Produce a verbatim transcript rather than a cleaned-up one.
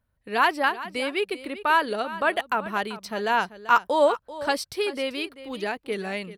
राजा देवीक कृपा लऽ बड्ड आभारी छलाह आ ओ षष्ठी देवीक पूजा कयलनि।